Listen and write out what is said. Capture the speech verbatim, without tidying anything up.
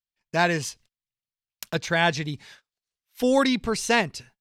That is a tragedy. forty percent